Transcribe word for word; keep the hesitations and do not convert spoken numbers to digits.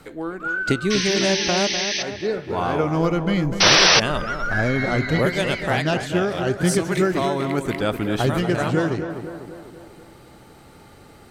Word. Did you hear that, Bob? I did. Wow. I don't know what it means. Write it down. I, I think We're going to practice. I'm not sure. I think Somebody it's dirty. Call in with the definition. I think it's dirty.